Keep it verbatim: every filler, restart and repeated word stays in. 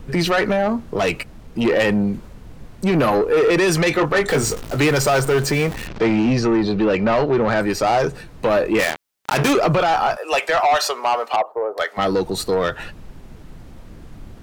these right now. Like, yeah, and you know, it, it is make or break because being a size thirteen, they easily just be like, no, we don't have your size. But yeah, I do. But I, I like there are some mom and pop stores, like my local store.